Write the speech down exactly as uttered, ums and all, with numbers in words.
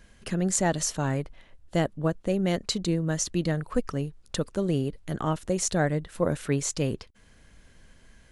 Becoming satisfied that what they meant to do must be done quickly, took the lead, and off they started for a free state.